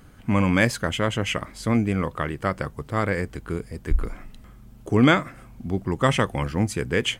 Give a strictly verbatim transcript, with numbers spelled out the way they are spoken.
Mă numesc așa și așa, sunt din localitatea cutare, et cetera, et cetera. Culmea, buclucașa conjuncție, deci,